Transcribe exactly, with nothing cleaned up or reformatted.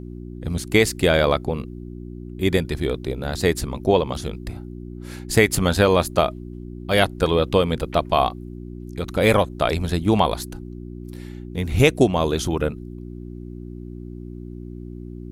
Esimerkiksi keskiajalla, kun identifioitiin nämä seitsemän kuolemansyntiä. Seitsemän sellaista ajattelua ja toimintatapaa, jotka erottaa ihmisen Jumalasta. Niin hekumallisuuden